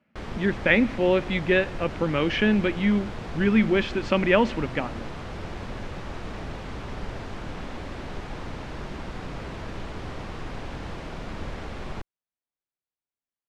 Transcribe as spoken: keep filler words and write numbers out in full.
You're thankful if you get a promotion, but you really wish that somebody else would have gotten it.